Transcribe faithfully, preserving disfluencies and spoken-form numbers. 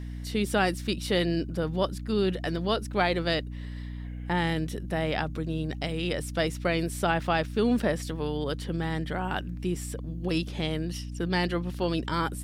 to science fiction, the what's good and the what's great of it. And they are bringing a, a Space Brains Sci-Fi Film Festival to Mandurah this weekend. So Mandurah Performing Arts